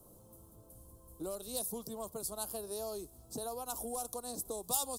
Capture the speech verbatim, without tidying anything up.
Los diez últimos personajes de hoy se lo van a jugar con esto. ¡Vamos!